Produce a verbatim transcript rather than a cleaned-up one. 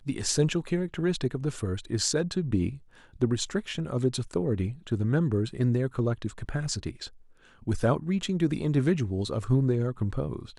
The essential characteristic of the first is said to be the restriction of its authority to the members in their collective capacities, without reaching to the individuals of whom they are composed.